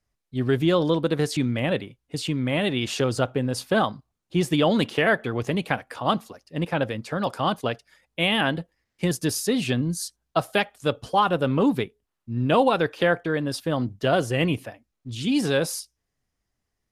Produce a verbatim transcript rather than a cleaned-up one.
you reveal a little bit of his humanity. His humanity shows up in this film. He's the only character with any kind of conflict, any kind of internal conflict, and his decisions affect the plot of the movie. No other character in this film does anything. Jesus